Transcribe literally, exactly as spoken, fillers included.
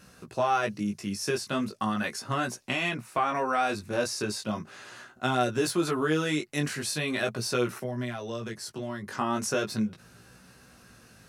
Supply, D T Systems, Onyx Hunts, and Final Rise Vest System. Uh, this was a really interesting episode for me. I love exploring concepts and